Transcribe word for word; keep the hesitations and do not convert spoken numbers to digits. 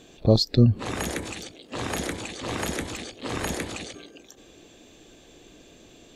Taste.